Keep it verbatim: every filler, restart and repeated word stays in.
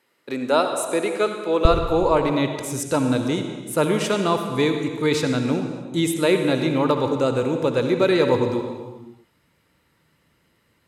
ರಿಂದ spherical polar coordinate ಸಿಸ್ಟಮ್ನಲ್ಲಿ solution of wave equation ಅನ್ನು ಈ ಸ್ಲೈಡ್ನಲ್ಲಿ ನೋಡಬಹುದಾದ ರೂಪದಲ್ಲಿ ಬರೆಯಬಹುದು.